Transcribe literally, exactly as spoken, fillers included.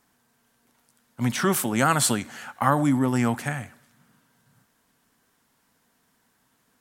I mean, truthfully, honestly, are we really okay?